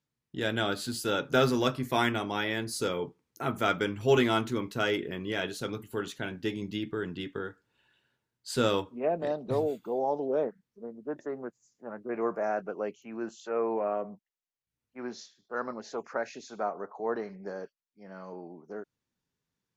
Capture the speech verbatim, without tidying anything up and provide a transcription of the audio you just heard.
Yeah, no, it's just uh, that was a lucky find on my end. So I've, I've been holding on to them tight, and yeah, just I'm looking forward to just kind of digging deeper and deeper. So Yeah, man, go go all the way. I mean, the good thing with, you know, good or bad, but like he was so um he was Berman was so precious about recording that, you know, there